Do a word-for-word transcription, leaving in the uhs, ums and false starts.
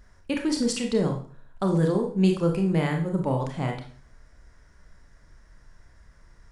It was Mister Dill, a little, meek-looking man with a bald head.